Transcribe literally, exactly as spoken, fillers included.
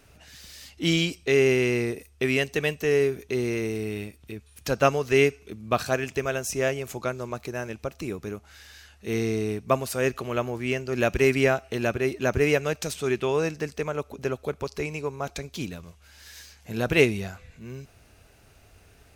Y eh, evidentemente eh, eh, tratamos de bajar el tema de la ansiedad y enfocarnos más que nada en el partido, pero eh, vamos a ver cómo lo vamos viendo en la previa, en la, pre, la previa nuestra, sobre todo del, del tema de los, de los cuerpos técnicos, más tranquila, ¿no? En la previa. ¿Mm?